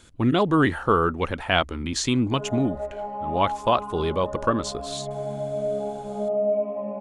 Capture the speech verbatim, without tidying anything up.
When Melbury heard what had happened, he seemed much moved and walked thoughtfully about the premises.